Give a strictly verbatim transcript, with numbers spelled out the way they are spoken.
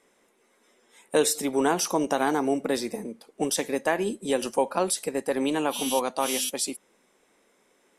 Els tribunals comptaran amb un president, un secretari i els vocals que determina la convocatòria específica.